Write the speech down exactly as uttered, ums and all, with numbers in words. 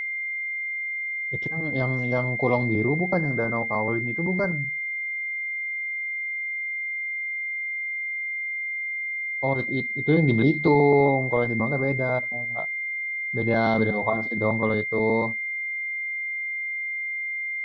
Itu yang yang yang Kolong Biru bukan, yang Danau Kaolin itu bukan. Oh, it- itu yang di Belitung. Kalau yang di Bangka beda. Beda beda lokasi dong kalau itu.